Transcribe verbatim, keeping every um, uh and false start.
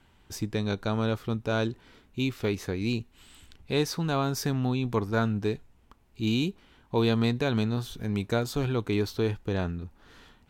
si tenga cámara frontal y Face I D. Es un avance muy importante y obviamente, al menos en mi caso, es lo que yo estoy esperando.